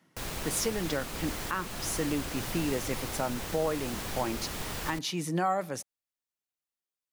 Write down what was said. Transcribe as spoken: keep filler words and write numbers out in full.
The cylinder can absolutely feel as if it's on boiling point, and she's nervous.